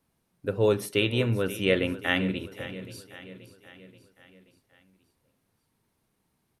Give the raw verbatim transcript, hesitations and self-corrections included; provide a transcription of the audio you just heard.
The whole stadium was yelling angry things.